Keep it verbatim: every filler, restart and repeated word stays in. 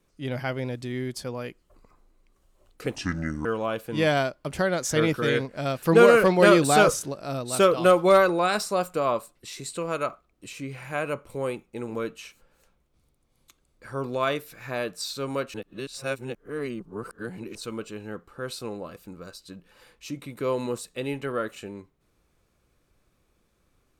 you know, having to do to like continue your life. And yeah, I'm trying not to say anything uh, from no, where no, from where no, you last so, uh, left so, off. So no, where I last left off, she still had a she had a point in which her life had so much. It's having a very worker and so much in her personal life invested. She could go almost any direction.